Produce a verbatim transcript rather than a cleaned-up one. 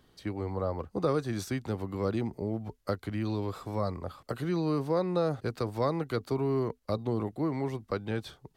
мрамор. Ну, давайте действительно поговорим об акриловых ваннах. Акриловая ванна — это ванна, которую одной рукой может поднять